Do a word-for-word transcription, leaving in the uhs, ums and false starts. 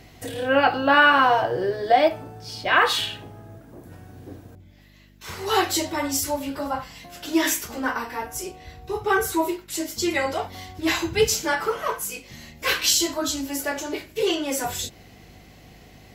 Traleciarz? Płacze pani Słowikowa w gniazdku na akacji, bo pan Słowik przed dziewiątą miał być na kolacji. Tak się godzin wyznaczonych pilnie zawsze.